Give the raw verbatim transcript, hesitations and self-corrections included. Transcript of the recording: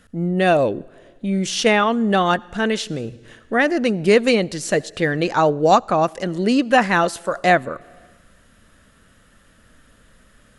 No, you shall not punish me. Rather than give in to such tyranny, I'll walk off and leave the house forever."